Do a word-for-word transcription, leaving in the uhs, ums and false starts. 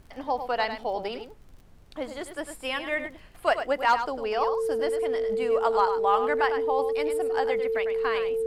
and whole foot I'm holding is just the standard foot without the wheel. So this can do a lot longer buttonholes and some other different kinds.